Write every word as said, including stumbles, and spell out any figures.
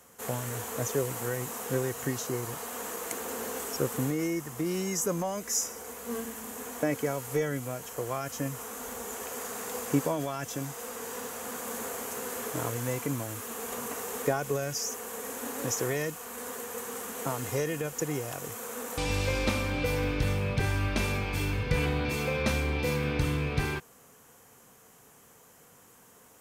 for me. That's really great. Really appreciate it. So for me, the bees, the monks, thank y'all very much for watching. Keep on watching. I'll be making more. God bless. Mister Ed, I'm headed up to the alley.